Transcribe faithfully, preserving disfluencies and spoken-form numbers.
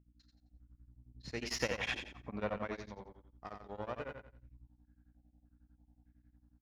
seis, sete, quando eu era mais novo. Agora,